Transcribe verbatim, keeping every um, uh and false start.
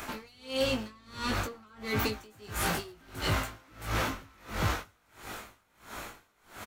array na two hundred fifty-six gig.